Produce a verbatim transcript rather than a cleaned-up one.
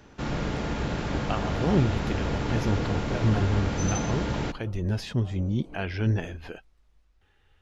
Auparavant, il était le représentant permanent du Maroc auprès des Nations unies à Genève.